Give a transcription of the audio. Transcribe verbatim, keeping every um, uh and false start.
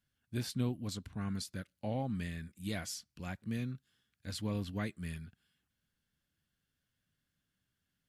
This note was a promise that all men, yes, black men as well as white men,